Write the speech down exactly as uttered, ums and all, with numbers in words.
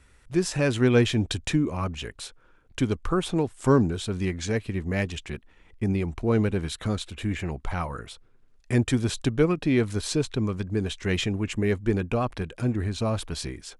This has relation to two objects: to the personal firmness of the executive magistrate in the employment of his constitutional powers, and to the stability of the system of administration which may have been adopted under his auspices.